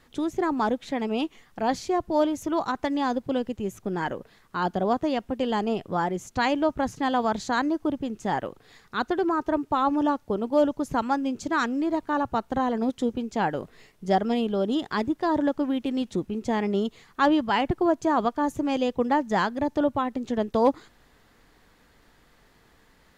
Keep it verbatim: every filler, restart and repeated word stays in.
చూసిన మరుక్షణమే రష్యా పోలీసులు అతన్ని అదుపులోకి తీసుకున్నారు. ఆ తర్వాత ఎప్పటిలానే వారి స్టైల్లో ప్రశ్నల వర్షాన్ని కురిపించారు. అతడు మాత్రం పాముల కొనుగోలుకు సంబంధించిన అన్ని రకాల పత్రాలను చూపించాడు. జర్మనీలోని అధికారులకు వీటిని చూపించారని, అవి బయటకు వచ్చే అవకాశమే లేకుండా జాగ్రత్తలు పాటించడంతో